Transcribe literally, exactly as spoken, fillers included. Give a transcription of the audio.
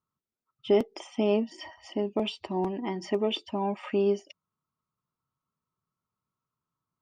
Jet saves Silverstone and Silverstone frees